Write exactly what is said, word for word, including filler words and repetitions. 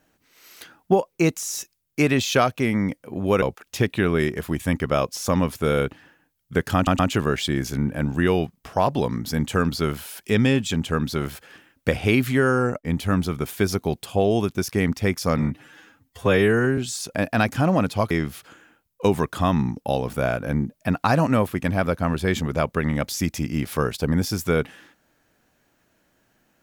Well, it's it is shocking what, particularly if we think about some of the the controversies and, and real problems in terms of image, in terms of behavior, in terms of the physical toll that this game takes on players. And, and I kind of want to talk they've overcome all of that. And and I don't know if we can have that conversation without bringing up C T E first. I mean, this is the